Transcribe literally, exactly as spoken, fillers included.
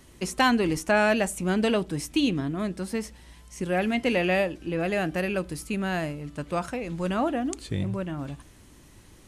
estando y le está lastimando la autoestima, ¿no? Entonces, si realmente le, le va a levantar el autoestima el tatuaje, en buena hora, ¿no? Sí. En buena hora.